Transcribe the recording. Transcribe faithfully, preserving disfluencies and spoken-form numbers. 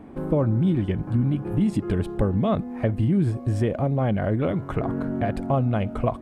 four million unique visitors per month have used the online alarm clock at online clock.